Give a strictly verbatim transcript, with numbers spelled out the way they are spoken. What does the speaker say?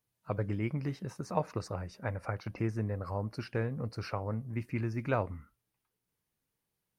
Aber gelegentlich ist es aufschlussreich, eine falsche These in den Raum zu stellen und zu schauen, wie viele sie glauben.